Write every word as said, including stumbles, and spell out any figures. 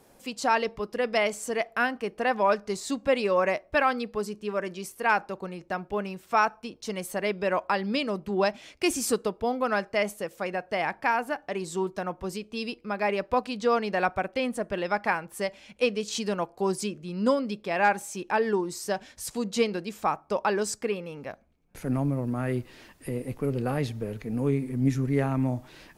ufficiale potrebbe essere anche tre volte superiore per ogni positivo registrato. Con il tampone infatti ce ne sarebbero almeno due che si sottopongono al test fai da te a casa, risultano positivi magari a pochi giorni dalla partenza per le vacanze e decidono così di non dichiararsi all'U L S, sfuggendo di fatto allo screening. Il fenomeno ormai è quello dell'iceberg. Noi misuriamo